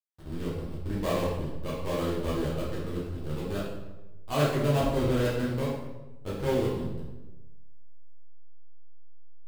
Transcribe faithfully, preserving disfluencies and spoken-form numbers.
prípadov zatvárajú tady a takéto veci sa robia. Ale keď doma pozrie tento, to